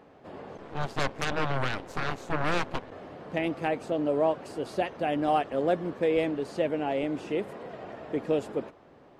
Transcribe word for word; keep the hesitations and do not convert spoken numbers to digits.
Pancakes on the Rocks, the Saturday night, eleven p m to seven a m shift, because for